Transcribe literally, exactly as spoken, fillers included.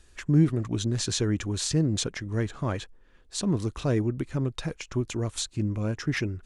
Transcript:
If movement was necessary to ascend such a great height, some of the clay would become attached to its rough skin by attrition,